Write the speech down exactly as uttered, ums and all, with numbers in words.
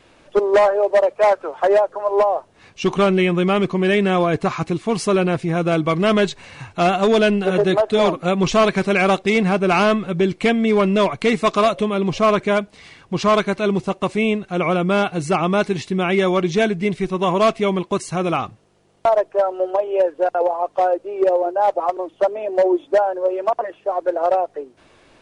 الله وبركاته. حياكم الله. شكرا لانضمامكم إلينا وإتاحة الفرصة لنا في هذا البرنامج. أولا دكتور، مشاركة العراقيين هذا العام بالكم والنوع، كيف قرأتم المشاركة مشاركة المثقفين العلماء الزعامات الاجتماعية ورجال الدين في تظاهرات يوم القدس هذا العام؟ مشاركة مميزة وعقائدية ونابعة من صميم ووجدان وإيمان الشعب العراقي.